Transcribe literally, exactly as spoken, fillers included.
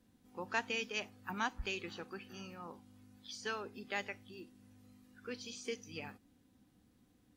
ご家庭で余っている食品を寄贈いただき、福祉施設や